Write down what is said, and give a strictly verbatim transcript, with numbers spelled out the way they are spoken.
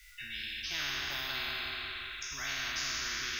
And the counter quality rounds aren't very good.